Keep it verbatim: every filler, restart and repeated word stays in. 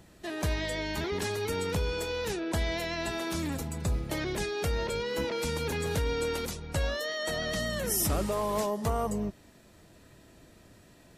سلامم